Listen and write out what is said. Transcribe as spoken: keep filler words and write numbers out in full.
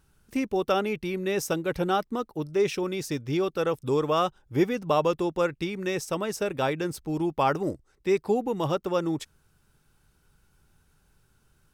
થી પોતાની ટીમને સંગઠનાત્મક ઉદ્દેશોની સિદ્ધિઓ તરફ દોરવા વિવિધ બાબતો પર ટીમને સમયસર ગાઇડન્સ પૂરું પાડવું તે ખૂબ મહત્ત્વનું છે.